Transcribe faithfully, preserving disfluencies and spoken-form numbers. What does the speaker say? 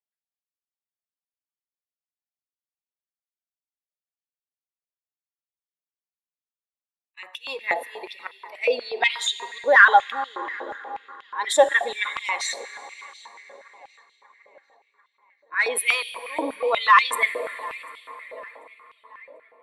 أكيد هفيدك يا حبيبتي، أي محشي تطلبيه على طول، أنا شاطرة في المحاشي. عايزة إيه، الكرنب ولا عايزة